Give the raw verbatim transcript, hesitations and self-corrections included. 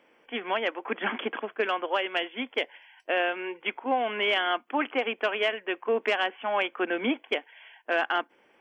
Effectivement, il y a beaucoup de gens qui trouvent que l'endroit est magique. Euh, du coup, on est un pôle territorial de coopération économique, euh, un